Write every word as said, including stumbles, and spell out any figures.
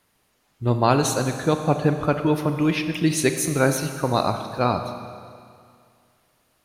Normal ist eine Körpertemperatur von durchschnittlich sechsunddreißig Komma acht Grad.